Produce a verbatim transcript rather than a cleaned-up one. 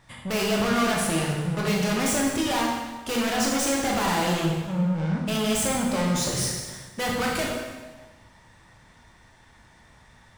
veía pornografía, porque yo me sentía que no era suficiente para él uh-huh. en ese entonces. Después que